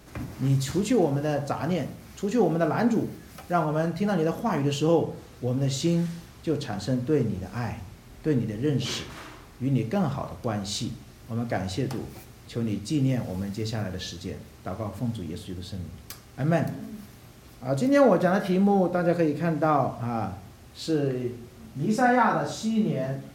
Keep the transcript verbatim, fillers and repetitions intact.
你除去我们的杂念，除去我们的拦阻，让我们听到你的话语的时候，我们的心就产生对你的爱，对你的认识，与你更好的关系。我们感谢主，求你纪念我们接下来的时间。祷告奉主耶稣的圣名，阿们。啊，今天我讲的题目大家可以看到啊，是弥赛亚的七年